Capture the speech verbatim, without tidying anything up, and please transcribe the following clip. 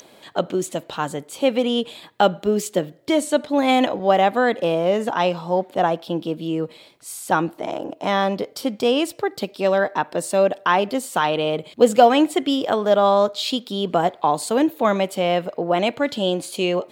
a boost of positivity, a boost of discipline, whatever it is, I hope that I can give you something. And today's particular episode, I decided was going to be a little cheeky, but also informative when it pertains to